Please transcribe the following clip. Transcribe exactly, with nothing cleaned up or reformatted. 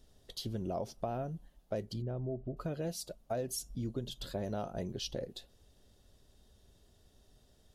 aktiven Laufbahn bei Dinamo Bukarest als Jugendtrainer eingestellt.